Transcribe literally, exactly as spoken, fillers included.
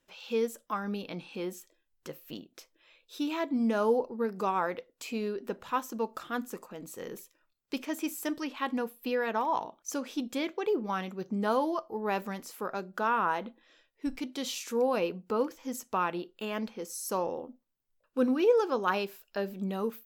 his army and his defeat. He had no regard to the possible consequences because he simply had no fear at all. So he did what he wanted with no reverence for a God who could destroy both his body and his soul. When we live a life of no